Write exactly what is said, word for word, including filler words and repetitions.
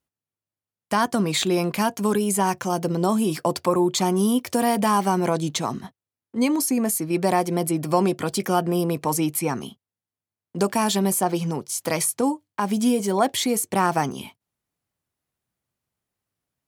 Táto myšlienka tvorí základ mnohých odporúčaní, ktoré dávam rodičom. Nemusíme si vyberať medzi dvomi protikladnými pozíciami. Dokážeme sa vyhnúť stresu a vidieť lepšie správanie.